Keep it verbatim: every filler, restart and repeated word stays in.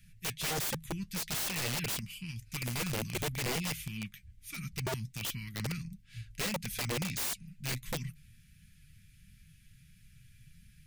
är två psykotiska tjejer som hatar män och hugger ihjäl folk för att de hatar svaga män. Det är inte feminism, det är kork.